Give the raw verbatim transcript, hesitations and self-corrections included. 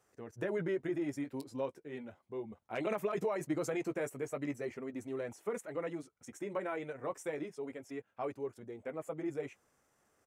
They will be pretty easy to slot in. Boom. I'm gonna fly twice because I need to test the stabilization with this new lens. First, I'm gonna use sixteen by nine Rocksteady so we can see how it works with the internal stabilization.